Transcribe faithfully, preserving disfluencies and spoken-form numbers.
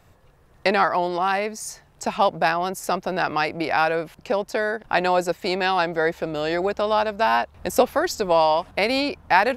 in our own lives to help balance something that might be out of kilter. I know as a female, I'm very familiar with a lot of that. And so first of all, any added